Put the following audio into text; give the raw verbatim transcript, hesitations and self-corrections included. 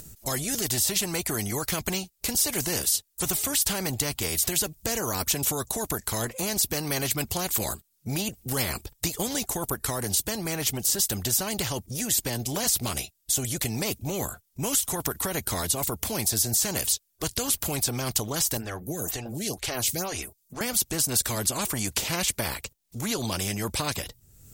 Are you the decision maker in your company? Consider this. For the first time in decades, there's a better option for a corporate card and spend management platform. Meet Ramp, the only corporate card and spend management system designed to help you spend less money so you can make more. Most corporate credit cards offer points as incentives, but those points amount to less than their worth in real cash value. Ramp's business cards offer you cash back, real money in your pocket.